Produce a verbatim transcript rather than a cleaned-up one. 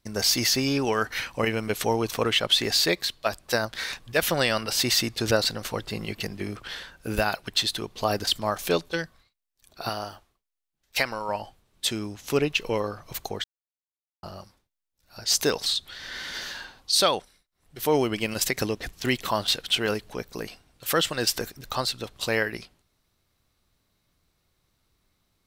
in the C C or or even before with Photoshop C S six, but uh, definitely on the C C two thousand fourteen you can do that, which is to apply the Smart Filter, uh, Camera Raw to footage, or of course um, uh, stills. So before we begin, let's take a look at three concepts really quickly. The first one is the, the concept of clarity.